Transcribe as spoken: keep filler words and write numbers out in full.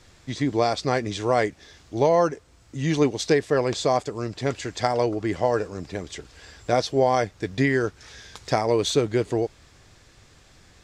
YouTube last night, and he's right. Lard usually will stay fairly soft at room temperature. Tallow will be hard at room temperature. That's why the deer tallow is so good for